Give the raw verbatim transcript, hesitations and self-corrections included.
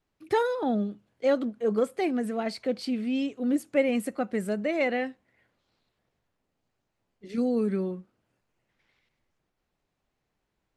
Então, eu, eu gostei, mas eu acho que eu tive uma experiência com a pesadeira. Juro.